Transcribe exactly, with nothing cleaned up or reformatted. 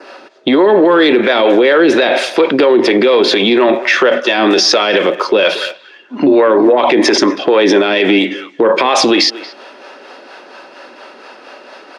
You're worried about where is that foot going to go so you don't trip down the side of a cliff or walk into some poison ivy or possibly